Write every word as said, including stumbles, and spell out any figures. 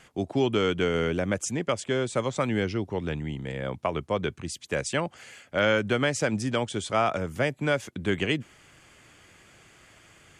au cours de, de la matinée parce que ça va s'ennuager au cours de la nuit, mais on ne parle pas de précipitations. Euh, demain, samedi, donc, ce sera vingt-neuf degrés.